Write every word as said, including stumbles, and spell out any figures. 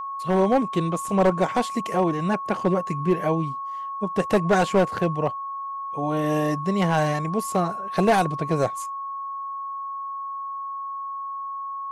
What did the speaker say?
هو ممكن، بس ما رجحهاش ليك قوي لانها بتاخد وقت كبير قوي، وبتحتاج بقى شويه خبره، والدنيا ه- يعني بص، خليها على البوتاجاز احسن.